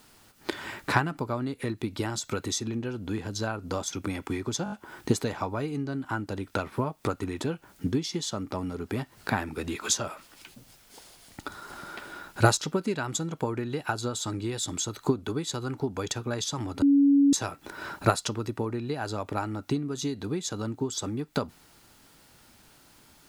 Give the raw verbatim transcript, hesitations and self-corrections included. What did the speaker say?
खाना पकाउने LP gas प्रति सिलिन्डर दुई हजार दस रुपियाँ पुगेको छ। त्यस्तै हवाई इन्धन आन्तरिकतर्फ प्रति लिटर दुई सय सन्ताउन्न रुपियाँ कायम गरिएको छ। राष्ट्रपति रामचन्द्र पौडेलले आज संघीय संसदको दुवै सदनको बैठकलाई सम्बोधन छ। राष्ट्रपति पौडेलले आज अपराह्न तीन बजे दुवै सदनको संयुक्त